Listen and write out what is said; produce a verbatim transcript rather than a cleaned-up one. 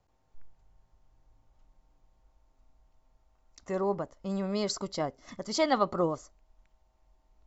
ты робот и не умеешь скучать отвечай на вопрос